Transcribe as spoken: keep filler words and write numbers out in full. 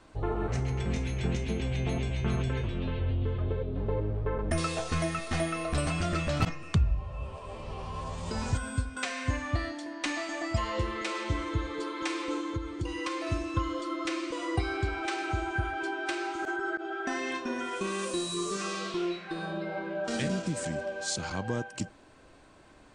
N T V, sahabat kita.